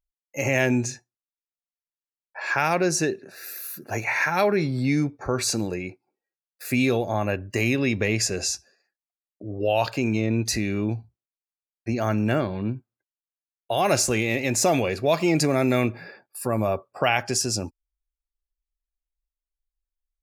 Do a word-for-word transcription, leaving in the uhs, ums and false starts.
And how does it, like, how do you personally feel on a daily basis walking into the unknown? Honestly, in, in some ways, walking into an unknown from a practices and